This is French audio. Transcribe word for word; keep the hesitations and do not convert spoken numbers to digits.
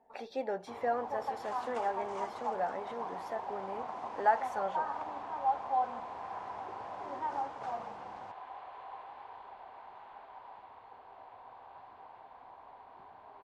Impliqué dans différentes associations et organisations de la région de Saconnex-Lac-Saint-Jean.